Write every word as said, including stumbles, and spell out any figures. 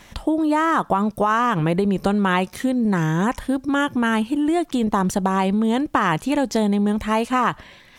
ทุ่งหญ้ากว้างๆไม่ได้มีต้นไม้ขึ้นหนาทึบมากมายให้เลือกกินตามสบายเหมือนป่าที่เราเจอในเมืองไทยค่ะ